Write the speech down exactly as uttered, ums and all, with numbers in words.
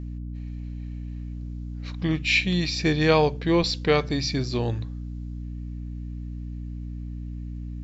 включи сериал пес пятый сезон